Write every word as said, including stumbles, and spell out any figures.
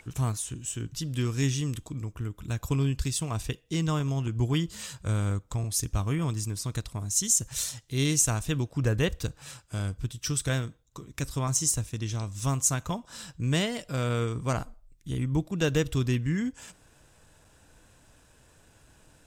enfin ce, ce type de régime, donc le, la chrononutrition a fait énormément de bruit euh, quand c'est paru en dix-neuf cent quatre-vingt-six et ça a fait beaucoup d'adeptes. Euh, petite chose quand même, quatre-vingt-six ça fait déjà vingt-cinq ans, mais euh, voilà, il y a eu beaucoup d'adeptes au début.